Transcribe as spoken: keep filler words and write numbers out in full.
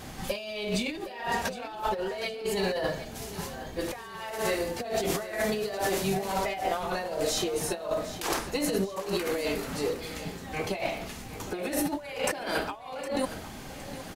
And you have to cut off the legs and the, the thighs and cut your breast meat up if you want that and all that other shit. So this is what we get ready to do. Okay. So this is the way it comes. All it do